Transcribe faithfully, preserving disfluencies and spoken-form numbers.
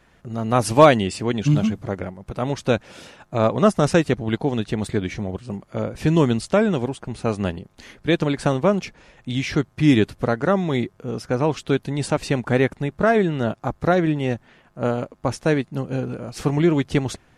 на название сегодняшней mm-hmm. нашей программы, потому что э, у нас на сайте опубликована тема следующим образом. Э, «Феномен Сталина в русском сознании». При этом Александр Иванович еще перед программой э, сказал, что это не совсем корректно и правильно, а правильнее э, поставить, ну, э, сформулировать тему